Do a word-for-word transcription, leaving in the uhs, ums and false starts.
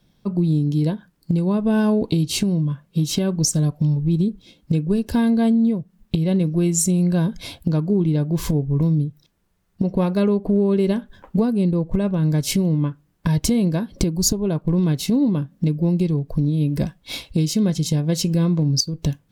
guyingira ne wabaawo ekyuma ekyagusala ku mubiri ne gwekanga nnyo era ne gwezinga nga guwulira gufa obulumi. Mu kwagala okuwoolera gwagenda okulaba nga kyuma ate nga tegusobola kuluma kyuma ne gwongera okunyiiga. Ekyuma kye kyava kigamba omusota,